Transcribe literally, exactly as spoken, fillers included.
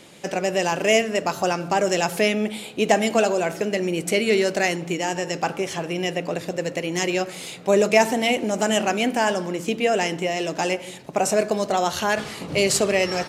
A través de la red, de bajo el amparo de la F E M y también con la colaboración del Ministerio y otras entidades de parques y jardines, de colegios de veterinarios, pues lo que hacen es nos dan herramientas a los municipios, a las entidades locales, pues para saber cómo trabajar eh, sobre nuestra